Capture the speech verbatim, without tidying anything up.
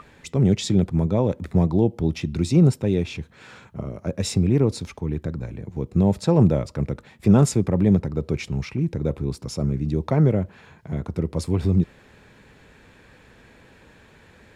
что мне очень сильно помогало, помогло получить друзей настоящих, ассимилироваться в школе и так далее. Вот. Но в целом, да, скажем так, финансовые проблемы тогда точно ушли. Тогда появилась та самая видеокамера, которая позволила мне...